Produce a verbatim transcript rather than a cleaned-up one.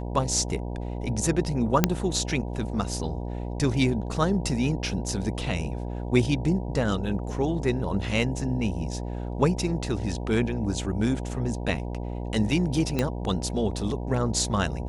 by step, exhibiting wonderful strength of muscle, till he had climbed to the entrance of the cave, where he bent down and crawled in on hands and knees, waiting till his burden was removed from his back, and then getting up once more to look round smiling.